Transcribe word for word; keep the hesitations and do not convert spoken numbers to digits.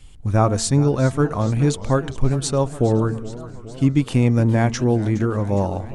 Without a single effort on his part to put himself forward, he became the natural leader of all.